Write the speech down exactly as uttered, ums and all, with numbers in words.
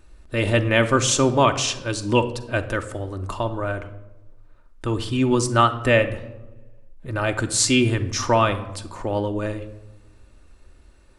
They had never so much as looked at their fallen comrade, though he was not dead, and I could see him trying to crawl away.